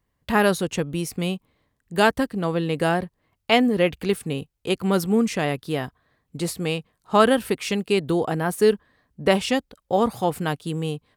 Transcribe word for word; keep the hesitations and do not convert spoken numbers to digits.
اٹھارہ سو چھبیس میں گاتھک ناول نگار این ریڈکلف نے ایک مضمون شائع کیا جس میں ہارر فکشن کے دو عناصر دہشت اور خوفناکی میں